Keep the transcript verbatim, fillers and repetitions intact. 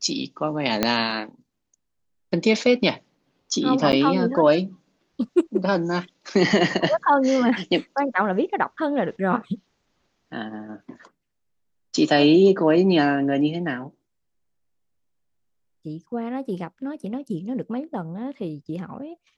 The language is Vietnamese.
Chị có vẻ là thân thiết phết nhỉ. Chị Không, thấy thân à, nữa. cô ấy thân à. Không có thân nhưng mà Nhưng, quan trọng là biết nó độc thân là được rồi. à, chị thấy cô ấy là người như thế nào? Chị qua đó chị gặp nó, chị nói chuyện nó được mấy lần á, thì chị hỏi